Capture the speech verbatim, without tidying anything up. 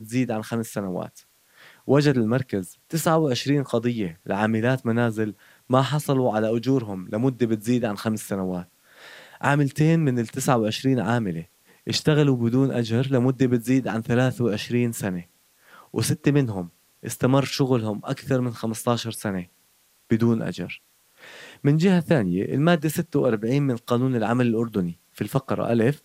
تزيد عن خمس سنوات. وجد المركز تسعة وعشرين قضية لعاملات منازل ما حصلوا على أجورهم لمدة بتزيد عن خمس سنوات. عاملتين من التسعة وعشرين عاملة اشتغلوا بدون أجر لمدة بتزيد عن ثلاثة وعشرين سنة، وستة منهم استمر شغلهم أكثر من خمسة عشر سنة بدون أجر. من جهة ثانية المادة ستة وأربعين من قانون العمل الأردني في الفقرة ألف